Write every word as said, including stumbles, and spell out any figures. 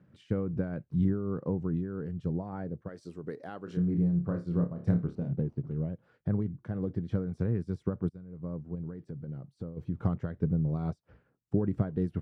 showed that year over year in July, the prices were average and median prices were up by ten percent, basically, right? And we kind of looked at each other and said, hey, is this representative of when rates have been up? So if you've contracted in the last forty-five days before